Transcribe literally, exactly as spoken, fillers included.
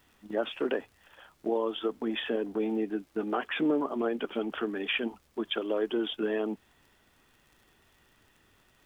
yesterday was that we said we needed the maximum amount of information, which allowed us then